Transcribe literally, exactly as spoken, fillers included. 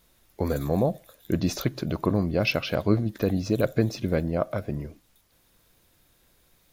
Au même moment, le district de Columbia cherchait à revitaliser la Pennsylvania Avenue.